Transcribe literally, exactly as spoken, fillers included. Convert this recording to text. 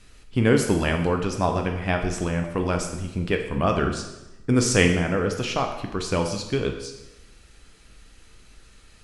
He knows the landlord does not let him have his land for less than he can get from others, in the same manner as the shopkeeper sells his goods.